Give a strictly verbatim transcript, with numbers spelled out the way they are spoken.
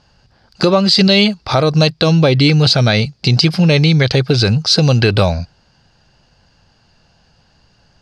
गोबांसिनै भारतनाट्यम बायदि मोसानाय दिन्थिफुंनायनि मेथाइफोरजों सोमोन्दो दं।